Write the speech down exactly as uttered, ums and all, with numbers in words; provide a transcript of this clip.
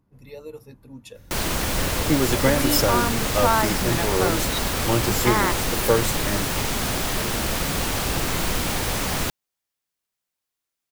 Criaderos de trucha. He was a grandson of the emperors Montezuma the First and